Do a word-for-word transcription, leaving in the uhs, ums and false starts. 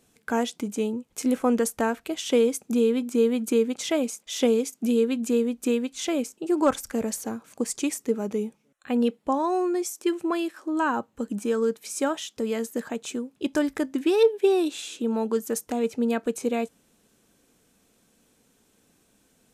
каждый день. Телефон доставки шесть девять девять девять шесть шесть девять девять девять шесть. Югорская роса. Вкус чистой воды. Они полностью в моих лапах делают все, что я захочу. И только две вещи могут заставить меня потерять